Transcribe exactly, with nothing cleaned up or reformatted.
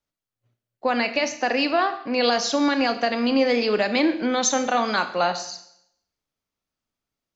Quan aquest arriba, ni la suma ni el termini de lliurament no són raonables.